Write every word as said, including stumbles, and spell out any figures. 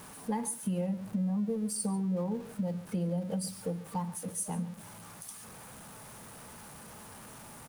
Last year, the number was so low that they let us put tax exempt.